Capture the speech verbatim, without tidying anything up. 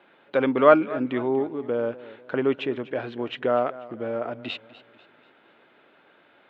ተለም ብለዋል እንዲሁ በከሌሎች የኢትዮጵያ ህዝቦች ጋር በአዲስ